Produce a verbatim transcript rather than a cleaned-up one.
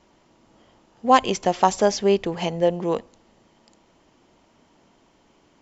what is the fastest way to Hendon Road